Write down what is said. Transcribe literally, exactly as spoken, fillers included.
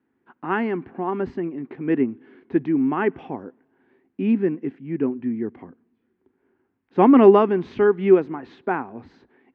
I am promising and committing to do my part, even if you don't do your part. So I'm going to love and serve you as my spouse,